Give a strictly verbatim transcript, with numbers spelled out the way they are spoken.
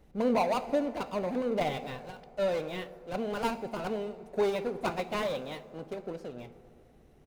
มึงบอกว่าพุ่งกับเอาหนมให้มึงแดกอ่ะแล้วเอออย่างเงี้ยแล้วมึงมาเล่าให้กูฟังแล้วมึงคุยกันทุกฟังใกล้ๆอย่างเงี้ยมึงคิดว่ากูรู้สึกไง